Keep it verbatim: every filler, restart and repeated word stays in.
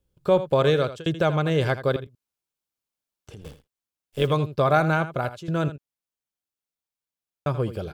ପରେ ରଚୟିତାମାନେ ଏହା କରିଥିଲେ ଏବଂ ତରାନା ପ୍ରାଚୀନ ହୋଇଗଲା।